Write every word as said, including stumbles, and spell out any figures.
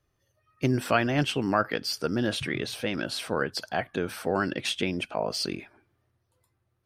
In financial markets, the Ministry is famous for its active foreign exchange policy.